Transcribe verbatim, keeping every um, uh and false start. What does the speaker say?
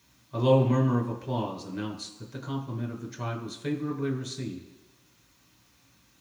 A low murmur of applause announced that the compliment of the tribe was favorably received.